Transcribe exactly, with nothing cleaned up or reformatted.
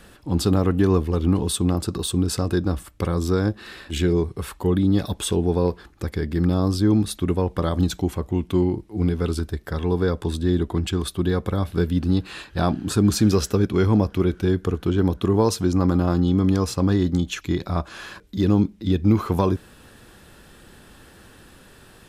On se narodil v lednu osmnáct set osmdesát jedna v Praze, žil v Kolíně, absolvoval také gymnázium, studoval právnickou fakultu Univerzity Karlovy a později dokončil studia práv ve Vídni. Já se musím zastavit u jeho maturity, protože maturoval s vyznamenáním, měl samé jedničky a jenom jednu chvali.